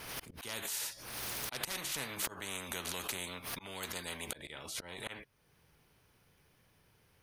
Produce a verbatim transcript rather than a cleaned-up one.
gets attention for being good looking more than anybody else, right? And